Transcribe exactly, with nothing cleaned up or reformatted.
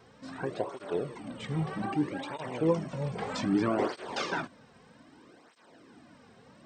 살짝 어때? 지금 느낌 괜찮아. 좋아. 어. 지금 이상하게